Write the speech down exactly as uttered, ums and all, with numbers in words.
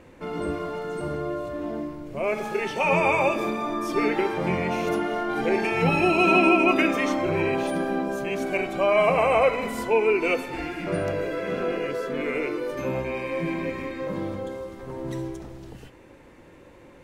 Dann frisch auf, zögert nicht, wenn die Jugend sie spricht, sie ist der Tanz voller Füße.